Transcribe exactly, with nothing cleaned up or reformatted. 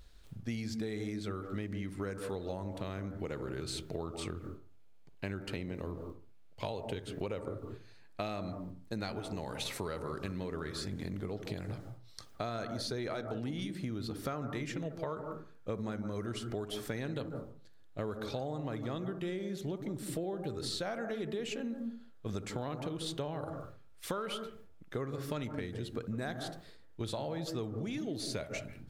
these days, or maybe you've read for a long time, whatever it is, sports or entertainment or politics, whatever. Um, and that was Norris forever in motor racing in good old Canada. Uh, you say, I believe he was a foundational part of my motorsports fandom. I recall in my younger days looking forward to the Saturday edition of the Toronto Star. First, go to the funny pages, but next was always the wheels section.